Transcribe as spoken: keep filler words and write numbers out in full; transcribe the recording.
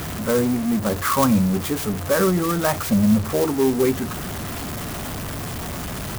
very easily by train, which is very relaxing and affordable way to